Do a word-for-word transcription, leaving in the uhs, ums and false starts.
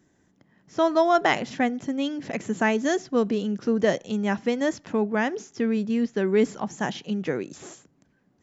so lower back strengthening exercises will be included in their fitness programmes to reduce the risk of such injuries